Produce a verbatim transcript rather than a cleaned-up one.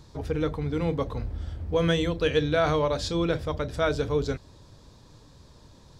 يغفر لكم ذنوبكم ومن يطع الله ورسوله فقد فاز فوزا